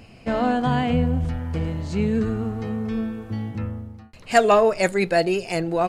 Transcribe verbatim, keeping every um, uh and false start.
Your life is you. Hello, everybody, and welcome.